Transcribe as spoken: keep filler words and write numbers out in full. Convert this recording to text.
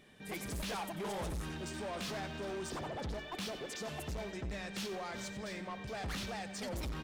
Take the stop yours. As far as rap goes, it's only natural I explain my plat plateau.